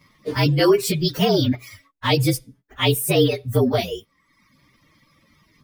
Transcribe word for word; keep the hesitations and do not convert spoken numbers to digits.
I know it should be Cain. I just, I say it the way.